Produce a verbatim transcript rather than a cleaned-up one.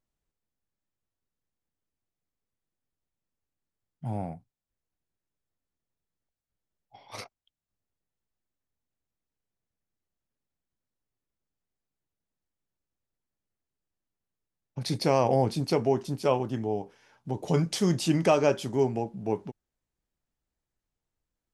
어, 어, 진짜, 어, 진짜 뭐, 진짜 어디 뭐, 뭐 권투 짐 가가지고 뭐, 뭐,